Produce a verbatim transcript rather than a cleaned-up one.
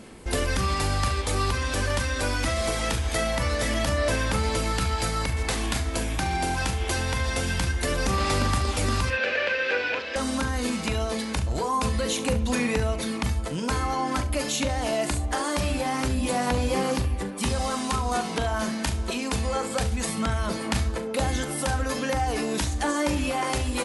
Плывет, на волнах качаясь, ай-яй-яй-яй. Тело молода и в глазах весна, кажется, влюбляюсь, ай-яй-яй.